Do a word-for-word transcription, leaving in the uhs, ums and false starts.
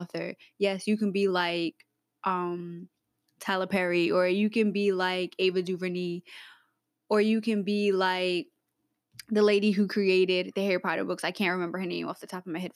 author. Yes, you can be like um, Tyler Perry, or you can be like Ava DuVernay, or you can be like the lady who created the Harry Potter books. I can't remember her name off the top of my head